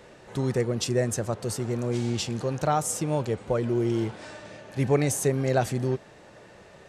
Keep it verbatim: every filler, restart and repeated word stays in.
Fortuite coincidenze ha fatto sì che noi ci incontrassimo, che poi lui riponesse in me la fiducia.